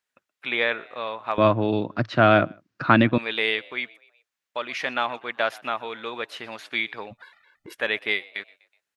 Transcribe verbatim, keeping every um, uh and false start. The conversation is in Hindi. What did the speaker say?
क्लियर अ, हवा हो, अच्छा खाने को मिले, कोई पॉल्यूशन ना हो, कोई डस्ट ना हो, लोग अच्छे हों, स्वीट हों, इस तरह के